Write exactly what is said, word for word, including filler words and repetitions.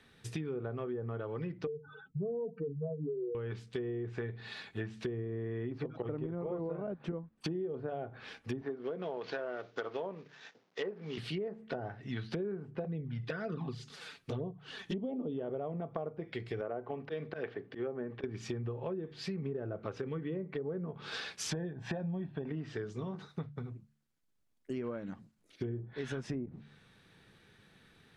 El vestido de la novia no era bonito, no, que el novio este, se, este, hizo se cualquier cosa. Borracho. Sí, o sea, dices, bueno, o sea, perdón, es mi fiesta y ustedes están invitados, ¿no? Y bueno, y habrá una parte que quedará contenta, efectivamente, diciendo, oye, pues sí, mira, la pasé muy bien, que bueno, se, sean muy felices, ¿no? Y bueno, sí. Es así.